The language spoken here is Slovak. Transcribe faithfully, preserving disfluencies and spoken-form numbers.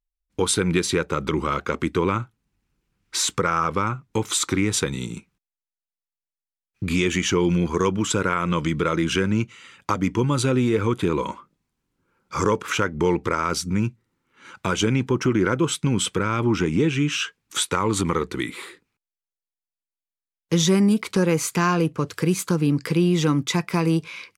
osemdesiata druhá kapitola Správa o vzkriesení. K Ježišovmu hrobu sa ráno vybrali ženy, aby pomazali jeho telo. Hrob však bol prázdny a ženy počuli radostnú správu, že Ježiš vstal z mŕtvych. Ženy, ktoré stáli pod Kristovým krížom, čakali,